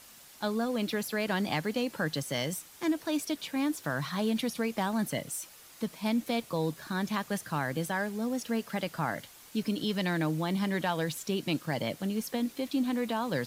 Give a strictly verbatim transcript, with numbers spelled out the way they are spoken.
a low interest rate on everyday purchases, and a place to transfer high interest rate balances. The PenFed Gold contactless card is our lowest rate credit card. You can even earn a one hundred dollars statement credit when you spend fifteen hundred dollars